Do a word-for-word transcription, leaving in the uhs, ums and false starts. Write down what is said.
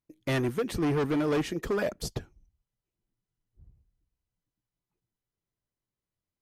and eventually her ventilation collapsed.